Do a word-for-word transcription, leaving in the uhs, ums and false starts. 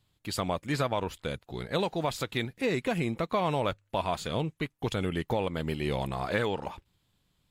kaikki samat lisävarusteet kuin elokuvassakin, eikä hintakaan ole paha, se on pikkusen yli kolme miljoonaa euroa.